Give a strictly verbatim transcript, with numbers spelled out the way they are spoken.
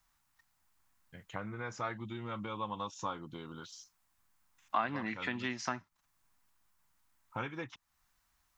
Ya kendine saygı duymayan bir adama nasıl saygı duyabilirsin? Aynen, Adam ilk kendine... önce insan Hani bir de